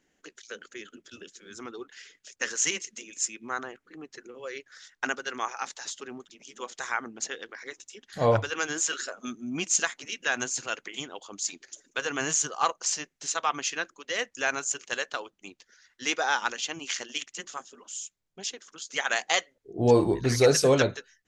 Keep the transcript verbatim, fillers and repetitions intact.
في في في, في زي ما تقول في تغذيه الدي ال سي، بمعنى قيمه اللي هو ايه. انا بدل ما افتح ستوري مود جديد وافتح اعمل مسا... حاجات كتير، اه. بدل ما انزل خ... مية سلاح جديد، لا انزل اربعين او خمسين. بدل ما انزل أر... ست سبع ماشينات جداد، لا انزل ثلاثه او اثنين. ليه بقى؟ علشان يخليك تدفع فلوس. ماشي، الفلوس دي على قد وبالظبط الحاجات لسه اللي اقول انت بت... لك،